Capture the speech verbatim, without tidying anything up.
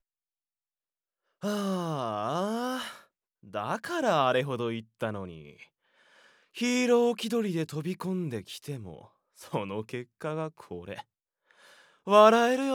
ああ、だからあれほど言ったのに。ヒーロー気取りで飛び込んできても、その結果がこれ。笑えるよ